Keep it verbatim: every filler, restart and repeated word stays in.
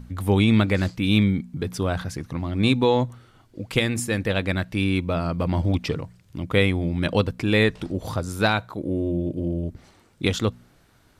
גבוהים הגנתיים בצורה יחסית. כלומר, ניבו הוא כן סנטר הגנתי במהות שלו. אוקיי? הוא מאוד אתלט, הוא חזק, הוא, הוא, יש לו